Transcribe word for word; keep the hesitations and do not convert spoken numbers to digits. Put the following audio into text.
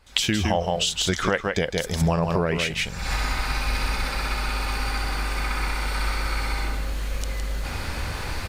two, two holes to the correct, correct depth, depth in one, one operation. operation.